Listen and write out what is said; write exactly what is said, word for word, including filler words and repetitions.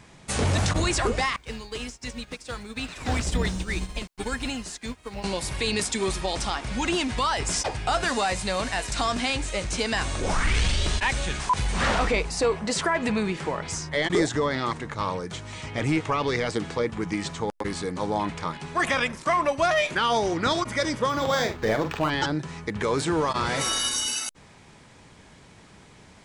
The toys are back in the latest Disney Pixar movie, Toy Story three. And we're getting the scoop from one of the most famous duos of all time, Woody and Buzz, otherwise known as Tom Hanks and Tim Allen. Action. Okay, so describe the movie for us. Andy is going off to college, and he probably hasn't played with these toys in a long time. We're getting thrown away! No, no one's getting thrown away. They have a plan, it goes awry.